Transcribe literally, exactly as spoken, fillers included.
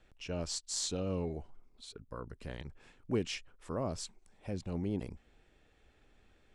"Just so," said Barbicane, which, for us, has no meaning.